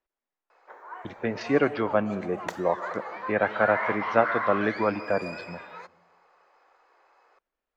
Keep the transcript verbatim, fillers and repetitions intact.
Il pensiero giovanile di Bloch era caratterizzato dall'egualitarismo.